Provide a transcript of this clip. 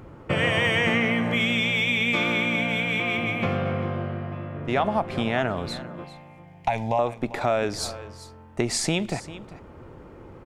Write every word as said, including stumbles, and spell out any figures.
The Yamaha pianos I love because they seem to